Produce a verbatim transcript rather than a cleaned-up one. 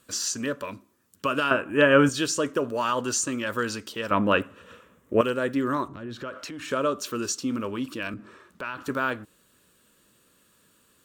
snip them. But that, yeah, it was just like the wildest thing ever as a kid. I'm like, what did I do wrong? I just got two shutouts for this team in a weekend, back to back.